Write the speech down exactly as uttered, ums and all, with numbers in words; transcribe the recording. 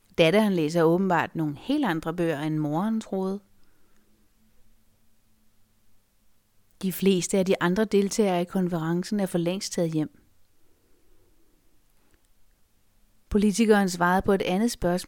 Datteren læser åbenbart nogle helt andre bøger, end moren troede. De fleste af de andre deltagere i konferencen er for længst taget hjem. Politikeren svarede på et andet spørgsmål